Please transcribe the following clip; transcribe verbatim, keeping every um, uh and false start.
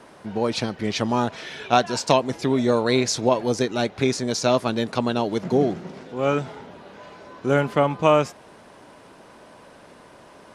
Boy champion. Shamar, uh, just talk me through your race. What was it like pacing yourself and then coming out with gold? Well, learn from past